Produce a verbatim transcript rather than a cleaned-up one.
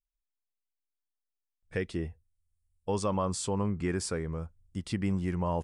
Peki, o zaman sonun geri sayımı iki bin yirmi altı